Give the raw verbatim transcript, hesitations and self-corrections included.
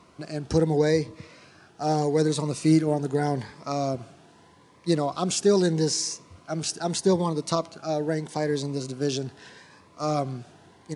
and put them away, uh, whether it's on the feet or on the ground. Uh, you know, I'm still in this. I'm st I'm still one of the top uh, ranked fighters in this division. Um,